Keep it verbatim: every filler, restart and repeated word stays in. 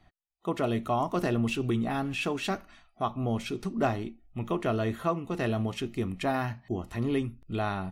Câu trả lời có có thể là một sự bình an sâu sắc hoặc một sự thúc đẩy. Một câu trả lời không có thể là một sự kiểm tra của Thánh Linh, là